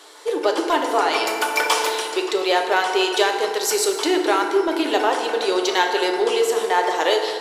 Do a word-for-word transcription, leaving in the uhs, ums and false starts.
ඉරුබදු පනවයි. Victoria ප්‍රාන්තයේ ජාත්‍යන්තර සිසුන්ට ප්‍රාන්තීය මගින් ලබා දීමට යෝජනා කළ මූල්‍ය සහනාධාර